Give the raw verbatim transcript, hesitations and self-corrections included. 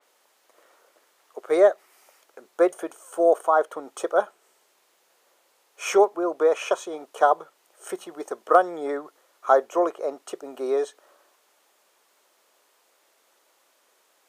Up here, a Bedford four five ton tipper, short wheelbase chassis and cab, fitted with a brand new hydraulic end tipping gears,